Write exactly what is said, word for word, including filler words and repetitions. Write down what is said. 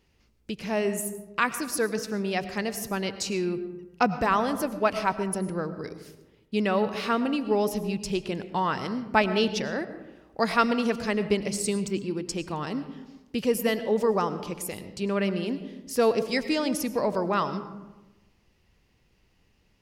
Because acts of service for me, I've kind of spun it to a balance of what happens under a roof. You know, how many roles have you taken on by nature, or how many have kind of been assumed that you would take on? Because then overwhelm kicks in. Do you know what I mean? So if you're feeling super overwhelmed,